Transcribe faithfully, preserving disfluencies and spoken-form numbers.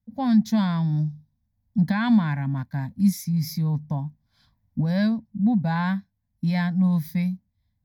Akwụkwọ nchụanwụ nke a maara maka isi ísì ụtọ wee gbubaa ya n'ofe